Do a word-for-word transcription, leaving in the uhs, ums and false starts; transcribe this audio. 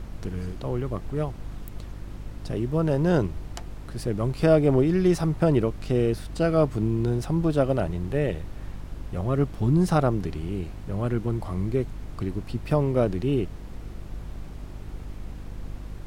것들을 떠올려 봤고요. 자, 이번에는 글쎄 명쾌하게 뭐 일, 이, 삼 편 이렇게 숫자가 붙는 삼 부작은 아닌데, 영화를 본 사람들이, 영화를 본 관객 그리고 비평가들이